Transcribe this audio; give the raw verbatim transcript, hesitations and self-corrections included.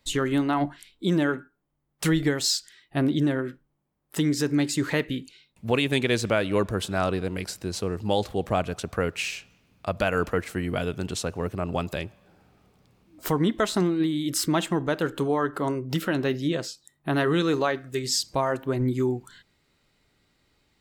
your, you know, inner triggers and inner things that makes you happy. What do you think it is about your personality that makes this sort of multiple projects approach a better approach for you rather than just like working on one thing? For me personally, it's much more better to work on different ideas. And I really like this part when you